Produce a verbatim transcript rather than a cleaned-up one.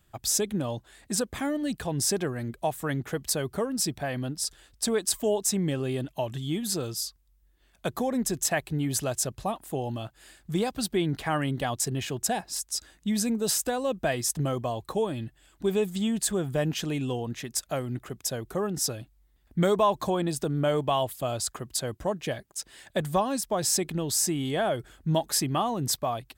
AppSignal is apparently considering offering cryptocurrency payments to its forty million odd users. According to tech newsletter Platformer, the app has been carrying out initial tests using the Stellar-based mobile coin with a view to eventually launch its own cryptocurrency. MobileCoin is the mobile-first crypto project, advised by Signal's C E O Moxie Marlinspike,